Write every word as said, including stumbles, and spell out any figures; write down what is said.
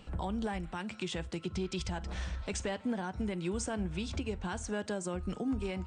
Online-Bankgeschäfte getätigt hat. Experten raten den Usern, wichtige Passwörter sollten umgehend